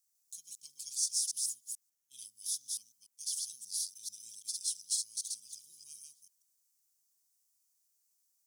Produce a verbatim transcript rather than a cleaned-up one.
couple of podcasts with, you know, where some of my, my best friends in the E W sort of size kind of like, oh wow.